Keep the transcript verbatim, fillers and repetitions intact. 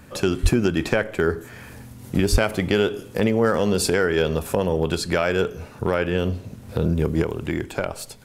to, to the detector. You just have to get it anywhere on this area and the funnel will just guide it right in and you'll be able to do your test.